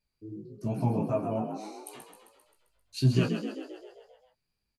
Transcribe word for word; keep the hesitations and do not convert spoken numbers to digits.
T'entends dans ta voix. Je dirais